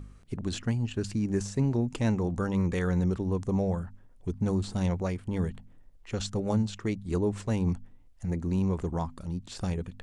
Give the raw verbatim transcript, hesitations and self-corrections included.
It was strange to see this single candle burning there in the middle of the moor, with no sign of life near it, just the one straight yellow flame and the gleam of the rock on each side of it.